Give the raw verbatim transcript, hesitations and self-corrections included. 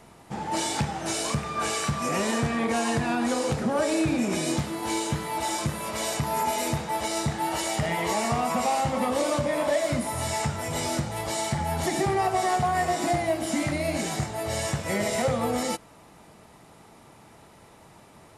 And gotta have your cream. And you gotta rock the bottom with a little bit of bass. To tune up on that line of J M C D. Here it goes.